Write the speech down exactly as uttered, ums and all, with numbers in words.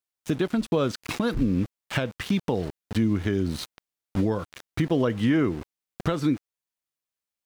The difference was Clinton had people do his work. People like you. President